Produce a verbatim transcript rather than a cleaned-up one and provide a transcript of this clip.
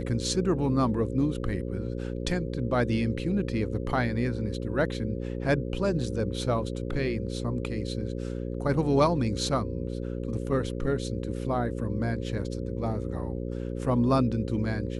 A considerable number of newspapers, tempted by the impunity of the pioneers in his direction, had pledged themselves to pay, in some cases, quite overwhelming sums to the first person to fly from Manchester to Glasgow, from London to Manchester.